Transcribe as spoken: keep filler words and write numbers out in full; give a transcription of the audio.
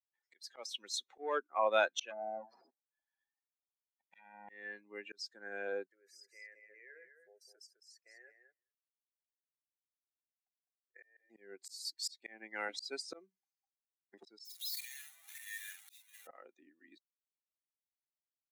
gives customer support, all that jazz. And we're just going to do a scan here, full system scan. And here it's scanning our system. System scan. Are the reasons.